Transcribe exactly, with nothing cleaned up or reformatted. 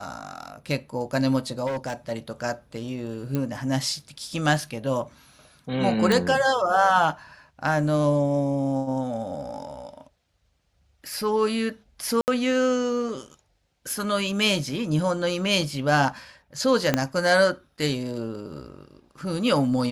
あ結構お金持ちが多かったりとかっていう風な話って聞きますけど、うもうこれからん。は、あのーそういう、そういう、そのイメージ、日本のイメージは、そうじゃなくなるっていう風に思い